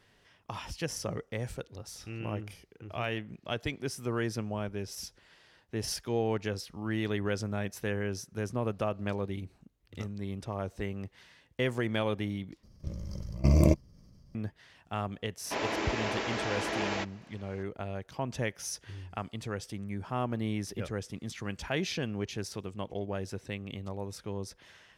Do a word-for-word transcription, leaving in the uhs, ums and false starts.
oh, it's just so effortless. Mm. Like mm-hmm. I I think this is the reason why this this score just really resonates. There is there's not a dud melody in the entire thing. Every melody, um, it's it's put into interesting, you know, uh, contexts, um, interesting new harmonies, yep. interesting instrumentation, which is sort of not always a thing in a lot of scores.